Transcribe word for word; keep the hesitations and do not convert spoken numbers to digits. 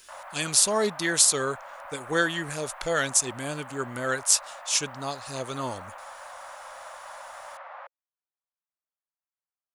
I am sorry, dear sir, that where you have parents, a man of your merits should not have an home.